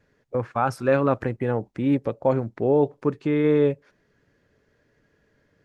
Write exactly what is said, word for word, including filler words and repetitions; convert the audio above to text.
Eu faço, levo lá pra empinar um pipa, corre um pouco, porque